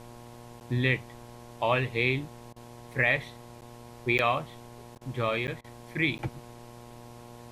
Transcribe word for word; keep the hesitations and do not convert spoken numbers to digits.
Lit. All hail, fresh, pious, joyous, free.